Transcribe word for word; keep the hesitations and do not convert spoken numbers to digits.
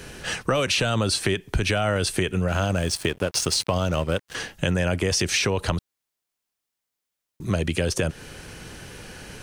Rohit Sharma's fit, Pujara's fit and Rahane's fit. That's the spine of it. And then I guess if Shaw comes, maybe goes down.